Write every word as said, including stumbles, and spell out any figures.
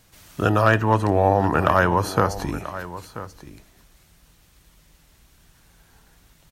The night was warm and I was thirsty.